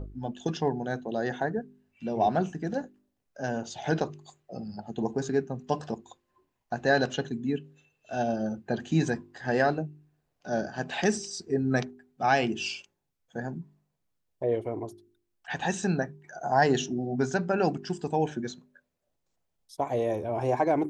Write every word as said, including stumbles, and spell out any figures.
ما بتاخدش هرمونات ولا اي حاجه، لو عملت كده آه، صحتك آه، هتبقى كويسه جدا، طاقتك هتعلى بشكل كبير، آه، تركيزك هيعلى، آه، هتحس انك عايش، فاهم؟ ايوه فاهم قصدك. هتحس انك عايش، وبالذات بقى لو بتشوف تطور في جسمك. صح، هي هي حاجه عامه